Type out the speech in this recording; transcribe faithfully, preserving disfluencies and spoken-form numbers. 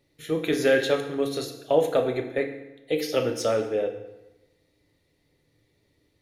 Fluggesellschaften muss das Aufgabegepäck extra bezahlt werden.